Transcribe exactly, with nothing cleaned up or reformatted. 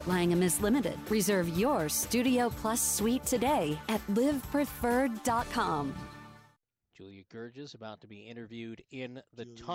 Langham is limited. Reserve your Studio Plus suite today at live preferred dot com. Julia Gurgis about to be interviewed in the tunnel.